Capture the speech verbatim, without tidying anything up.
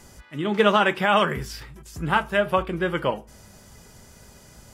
and you don't get a lot of calories. It's not that fucking difficult.